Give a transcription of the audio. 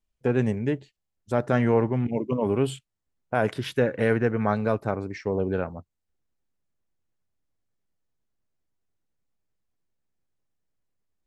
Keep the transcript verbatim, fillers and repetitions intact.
Neden indik? Zaten yorgun morgun oluruz. Belki işte evde bir mangal tarzı bir şey olabilir ama.